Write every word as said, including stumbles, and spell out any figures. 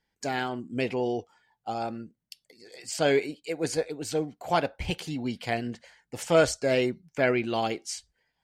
down, middle. Um, so it, it was a, it was a quite a picky weekend. The first day very light,